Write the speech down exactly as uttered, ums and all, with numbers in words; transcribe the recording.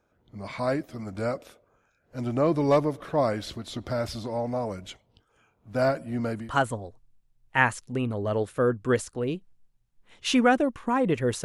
and the height and the depth, and to know the love of Christ which surpasses all knowledge, that you may be... Puzzle, asked Lena Luddleford briskly. She rather prided herself